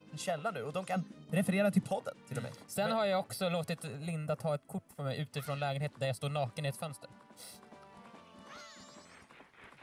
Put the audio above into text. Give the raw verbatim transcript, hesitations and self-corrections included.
en källa nu och de kan referera till podden till och med. Sen Men... har jag också låtit Linda ta ett kort för mig utifrån lägenheten där jag står naken i ett fönster.